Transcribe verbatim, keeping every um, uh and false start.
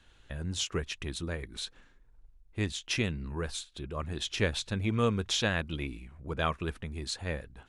and stretched his legs. His chin rested on his chest, and he murmured sadly, without lifting his head,